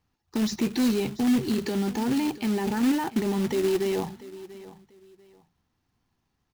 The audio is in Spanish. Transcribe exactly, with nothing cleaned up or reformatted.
Constituye un hito notable en la Rambla de Montevideo.